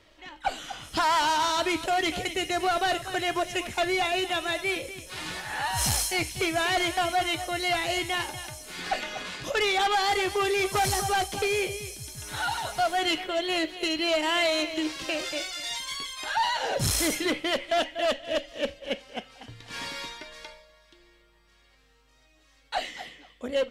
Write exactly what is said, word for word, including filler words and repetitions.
আমি তোর খেতে দেবো আমার কোলে বসে খাবি আই না মাঝি একটিবার আমার কোলে আই না ওরে আমার বলি বলা পাখি আমার কোলে ফিরে আয় ওরে